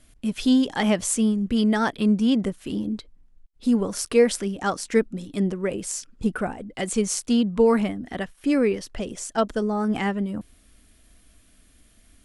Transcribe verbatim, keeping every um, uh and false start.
If he I have seen be not indeed the fiend, he will scarcely outstrip me in the race," he cried, as his steed bore him at a furious pace up the long avenue.